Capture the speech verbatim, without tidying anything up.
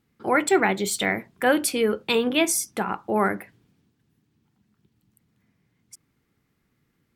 or to register, go to angus dot org.